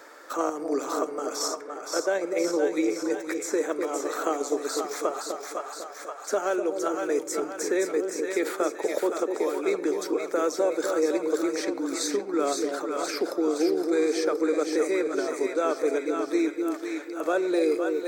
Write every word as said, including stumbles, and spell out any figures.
מול החמאס. עדיין אין רואים את קצה המערכה הזו בסופה. צה"ל אומנם צמצם את היקף הכוחות הפועלים ברצועת עזה, וחיילים רבים שגויסו למלחמה שוחררו ושבו לבתיהם לעבודה וללימודים, אבל